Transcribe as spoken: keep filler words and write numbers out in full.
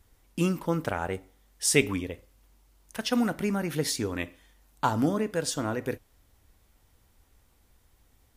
Incontrare, seguire. Facciamo una prima riflessione. Amore personale per